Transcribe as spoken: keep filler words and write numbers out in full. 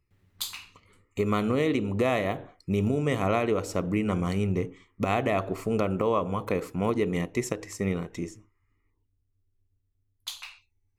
Emmanuel Mgaya ni mume halali wa Sabrina Mahinde baada ya kufunga ndoa mwaka elfu moja mia tisa tisini na tisa.